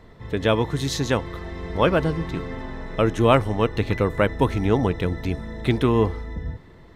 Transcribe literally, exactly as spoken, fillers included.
তে যাব খুজিছে যাওক, মই বাধা নিদিওঁ আৰু যোৱাৰ সময়ত তেখেতৰ প্ৰাপ্যখিনিও মই তেওঁক দিম। কিন্তু